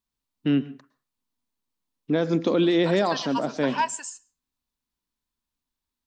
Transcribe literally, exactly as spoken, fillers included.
مم. لازم تقول لي ايه هي عشان ابقى فاهم. حاسس